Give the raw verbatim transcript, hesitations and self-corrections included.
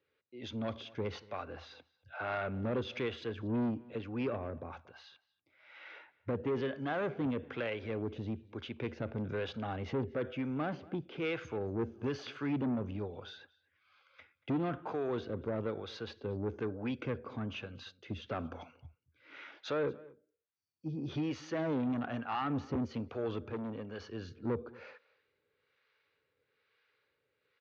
is not stressed by this, um, not as stressed as we as we are about this. But there's another thing at play here, which is he, which he picks up in verse nine. He says, "But you must be careful with this freedom of yours. Do not cause a brother or sister with a weaker conscience to stumble." So he's saying, and, and I'm sensing Paul's opinion in this is, look,